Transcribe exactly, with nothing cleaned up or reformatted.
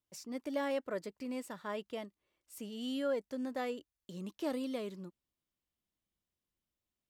പ്രശ്നത്തിലായ പ്രോജക്ടിനെ സഹായിക്കാൻ C. E. O എത്തുന്നതായി എനിക്കറിയില്ലായിരുന്നു.